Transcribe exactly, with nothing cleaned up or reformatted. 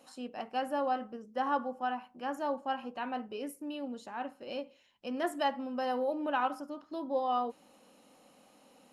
يبقى كذا والبس ذهب وفرح كذا وفرح يتعمل باسمي ومش عارف ايه. الناس بقت مبالغة، وام العروسة تطلب و...